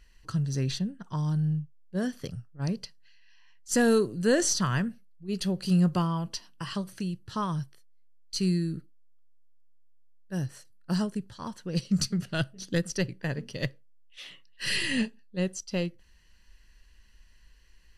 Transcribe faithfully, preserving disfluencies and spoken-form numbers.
conversation on birthing, right? So this time we're talking about a healthy path to birth, a healthy pathway to birth. Let's take that again. Let's take